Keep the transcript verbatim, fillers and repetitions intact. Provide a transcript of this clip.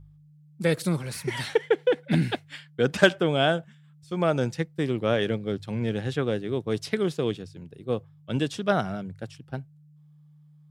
네, 그 정도 걸렸습니다. 몇 달 동안 수많은 책들과 이런 걸 정리를 하셔가지고 거의 책을 써오셨습니다. 이거 언제 출판 안 합니까? 출판?